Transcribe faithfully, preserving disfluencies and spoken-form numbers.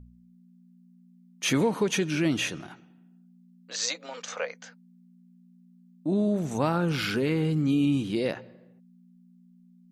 Чего хочет женщина? Зигмунд Фрейд. Уважение.